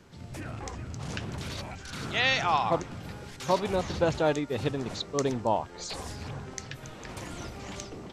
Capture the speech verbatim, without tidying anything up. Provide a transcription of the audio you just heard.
Yay! Aw. Probably, probably not the best idea to hit an exploding box.